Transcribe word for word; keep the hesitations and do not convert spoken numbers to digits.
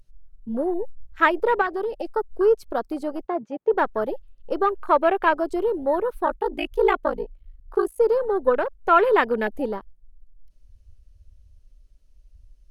ମୁଁ ହାଇଦ୍ରାବାଦରେ ଏକ କୁଇଜ୍ ପ୍ରତିଯୋଗିତା ଜିତିବା ପରେ ଏବଂ ଖବରକାଗଜରେ ମୋର ଫଟୋ ଦେଖିଲା ପରେ ଖୁସିରେ ମୋ ଗୋଡ଼ ତଳେ ଲାଗୁନଥିଲା।